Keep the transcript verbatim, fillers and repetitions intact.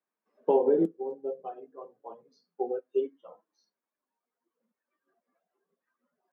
Powell won the fight on points over eight rounds.